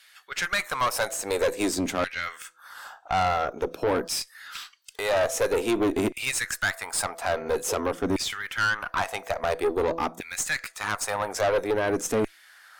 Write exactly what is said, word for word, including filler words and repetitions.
which would make the most sense to me that he's in charge of uh, the ports. Yeah, said that he would. He's expecting sometime midsummer for these to return. I think that might be a little optimistic to have sailings out of the United States.